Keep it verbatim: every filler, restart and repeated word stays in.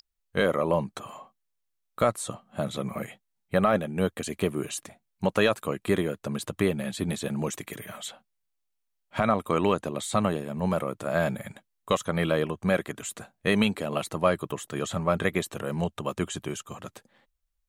Eera Lontoo. Katso, hän sanoi, ja nainen nyökkäsi kevyesti, mutta jatkoi kirjoittamista pieneen siniseen muistikirjaansa. Hän alkoi luetella sanoja ja numeroita ääneen, koska niillä ei ollut merkitystä, ei minkäänlaista vaikutusta, jos hän vain rekisteröi muuttuvat yksityiskohdat,